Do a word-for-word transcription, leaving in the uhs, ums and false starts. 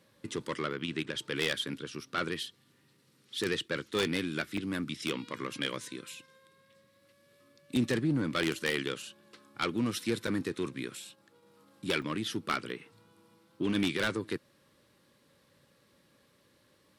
hecho por la bebida y las peleas entre sus padres, se despertó en él la firme ambición por los negocios. Intervino en varios de ellos, algunos ciertamente turbios, y al morir su padre, un emigrado que